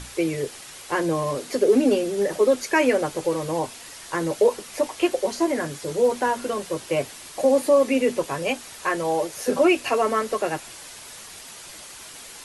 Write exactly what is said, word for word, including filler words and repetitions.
っていう、あの、ちょっと海にほど近いようなところの、あの、お、そこ結構おしゃれなんですよ。ウォーターフロントって、高層ビルとかね、あの、すごいタワマンとかが